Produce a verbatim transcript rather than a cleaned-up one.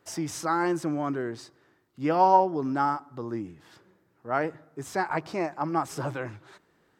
see signs and wonders, y'all will not believe, right? It's I can't, I'm not Southern.